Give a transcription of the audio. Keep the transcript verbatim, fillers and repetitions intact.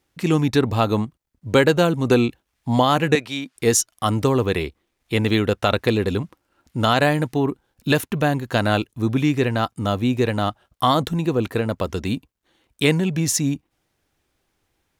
kilometre ഭാഗം ബഡദാൾ മുതൽ Maradagi S Andola വരെ എന്നിവയുടെ തറക്കല്ലിടലും നാരായണപൂർ ലെഫ്റ്റ് ബാങ്ക് കനാൽ വിപുലീകരണ നവീകരണ ആധുനികവൽക്കരണ പദ്ധതി, എൻഎൽബിസി